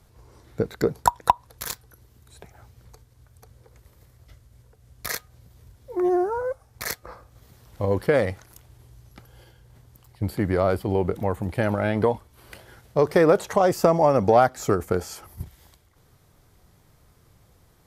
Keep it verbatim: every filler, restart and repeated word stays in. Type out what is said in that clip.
That's good. Stay down. Okay. You can see the eyes a little bit more from camera angle. Okay, let's try some on a black surface.